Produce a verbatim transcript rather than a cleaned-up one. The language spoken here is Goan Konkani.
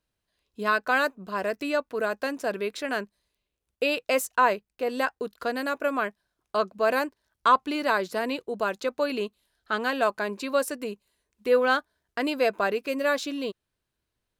ह्या काळांत भारतीय पुरातन सर्वेक्षणान एएसआय केल्ल्या उत्खनना प्रमाण अकबरान आपली राजधानी उबारचे पयलीं हांगा लोकांची वसती, देवळां आनी वेपारी केंद्रां आशिल्लीं.